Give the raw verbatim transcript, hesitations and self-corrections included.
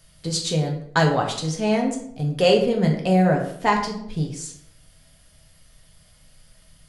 his chin. I washed his hands and gave him an air of fatted peace.